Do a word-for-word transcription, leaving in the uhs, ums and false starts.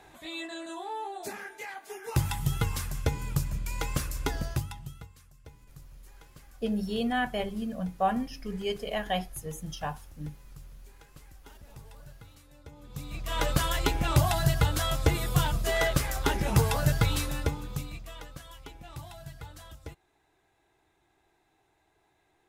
In Jena, Berlin und Bonn studierte er Rechtswissenschaften.